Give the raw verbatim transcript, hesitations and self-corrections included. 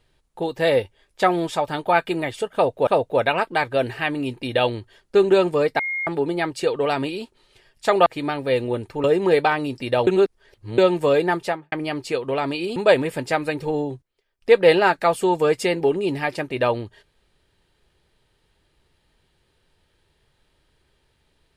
Cụ thể, trong sáu tháng qua, kim ngạch xuất khẩu của khẩu của Đắk Lắk đạt gần hai mươi nghìn tỷ đồng, tương đương với tám trăm bốn mươi lăm triệu đô la Mỹ. Trong đó khi mang về nguồn thu tới mười ba nghìn tỷ đồng, tương đương với năm trăm hai mươi lăm triệu đô la Mỹ, bảy mươi phần trăm doanh thu. Tiếp đến là cao su với trên bốn nghìn hai trăm tỷ đồng,